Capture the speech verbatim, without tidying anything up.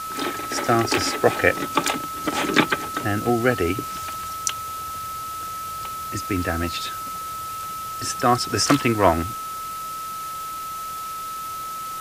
starts a sprocket and already it's been damaged. It starts, there's something wrong.